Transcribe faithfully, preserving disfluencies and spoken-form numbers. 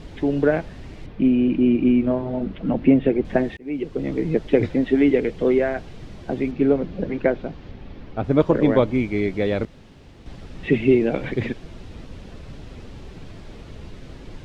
acostumbra y, y, y no, no piensa que está en Sevilla, coño, que, hostia, que estoy en Sevilla, que estoy a, a cien kilómetros de mi casa. Hace mejor Pero tiempo bueno. aquí que, que allá arriba. Sí, sí, la verdad que